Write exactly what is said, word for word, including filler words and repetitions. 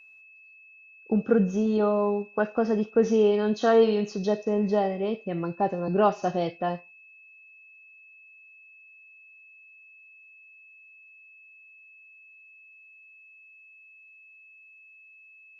Un prozio, qualcosa di così, non ce l'avevi un soggetto del genere? Ti è mancata una grossa fetta, eh.